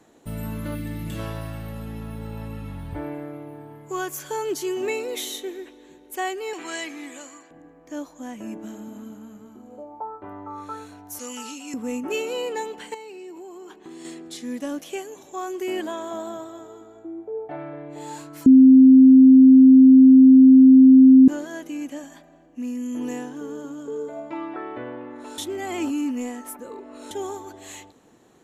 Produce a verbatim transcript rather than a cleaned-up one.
我曾经迷失在你温柔的怀抱，总以为你能陪我直到天荒地老。彻底的明了，是那一年中